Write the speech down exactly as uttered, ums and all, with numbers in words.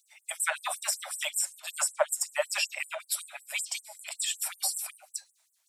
Im Verlauf des Konflikts wurde das palästinensische Inland zu einem wichtigen politischen Verlustland.